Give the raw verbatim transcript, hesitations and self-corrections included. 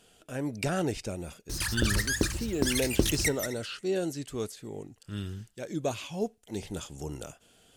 einem gar nicht danach ist. Mhm. Also vielen Menschen ist in einer schweren Situation mhm. ja überhaupt nicht nach Wunder.